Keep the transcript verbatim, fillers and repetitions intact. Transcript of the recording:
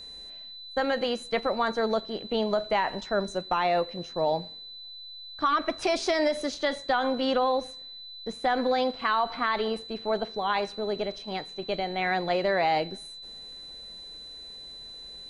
Some of these different ones are looking, being looked at in terms of biocontrol. Competition, this is just dung beetles dissembling cow patties before the flies really get a chance to get in there and lay their eggs.